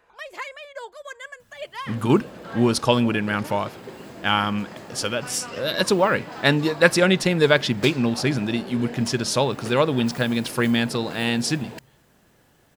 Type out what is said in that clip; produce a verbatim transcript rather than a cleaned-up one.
Good. Was Collingwood in round five. Um, so that's uh, that's a worry. And that's the only team they've actually beaten all season that you would consider solid, because their other wins came against Fremantle and Sydney.